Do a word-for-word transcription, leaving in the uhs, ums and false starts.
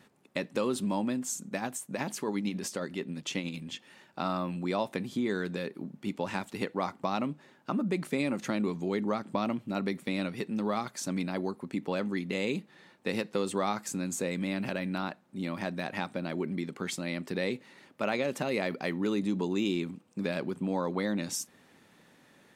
at those moments, that's that's where we need to start getting the change. Um, we often hear that people have to hit rock bottom. I'm a big fan of trying to avoid rock bottom, not a big fan of hitting the rocks. I mean, I work with people every day that hit those rocks and then say, man, had I not, you know, had that happen, I wouldn't be the person I am today. But I got to tell you, I, I really do believe that with more awareness,